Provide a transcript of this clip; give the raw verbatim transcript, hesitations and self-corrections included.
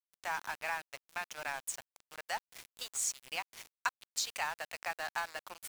a grande maggioranza kurda in Siria, appiccicata, attaccata al confine